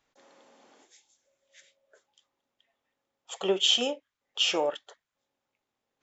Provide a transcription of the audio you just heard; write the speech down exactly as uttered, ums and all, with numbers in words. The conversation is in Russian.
включи черт